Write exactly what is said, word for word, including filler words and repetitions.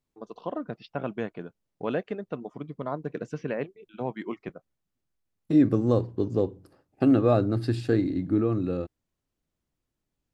لما تتخرج هتشتغل بيها كده، ولكن انت المفروض يكون عندك الاساس العلمي اللي هو بيقول كده. اي بالضبط بالضبط. حنا بعد نفس الشيء يقولون